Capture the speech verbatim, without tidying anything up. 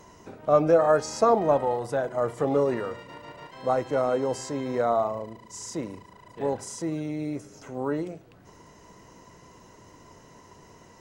Um, there are some levels that are familiar, like uh, you'll see um, C, yeah. World C three.